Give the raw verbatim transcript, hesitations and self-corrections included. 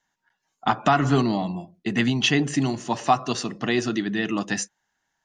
Apparve un uomo, e De Vincenzi non fu affatto sorpreso di vederlo a testa